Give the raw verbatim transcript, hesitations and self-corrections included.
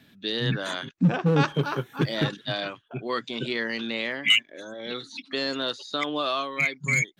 bit, uh, and uh, working here and there. Uh, it's been a somewhat all right break.